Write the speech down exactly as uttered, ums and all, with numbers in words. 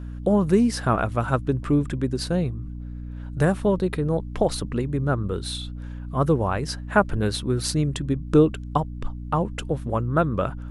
All these, however, have been proved to be the same. Therefore they cannot possibly be members. Otherwise, happiness will seem to be built up out of one member,